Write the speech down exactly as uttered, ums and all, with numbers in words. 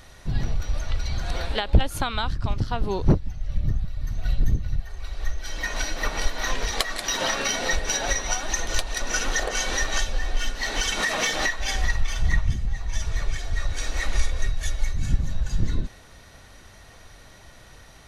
La place Saint-Marc en travaux.